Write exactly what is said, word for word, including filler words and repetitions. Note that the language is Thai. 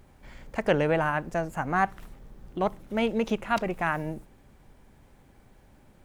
ถ้าเกิดเลยเวลาจะสามารถลดไม่ไม่คิดค่าบริการ